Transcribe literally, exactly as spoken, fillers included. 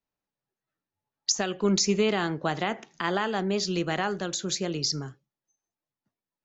Se'l considera enquadrat a l'ala més liberal del socialisme.